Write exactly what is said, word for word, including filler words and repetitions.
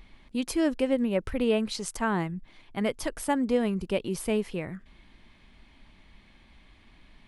You two have given me a pretty anxious time, and it took some doing to get you safe here.